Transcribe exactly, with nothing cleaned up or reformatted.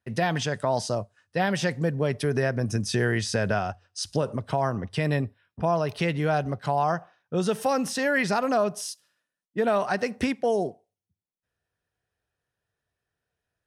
Damashek also. Damashek midway through the Edmonton series said uh, split Makar and McKinnon. Parlay Kid, you had Makar. It was a fun series. I don't know. It's, you know, I think people